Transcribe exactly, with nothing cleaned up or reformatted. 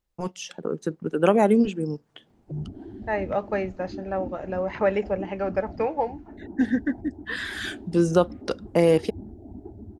بيموتش هت بت بتضربي عليه ومش بيموت. طيب آه كويس، عشان لو لو ولّيت والّا حاجة وضربتهم. بالضبط. آآ في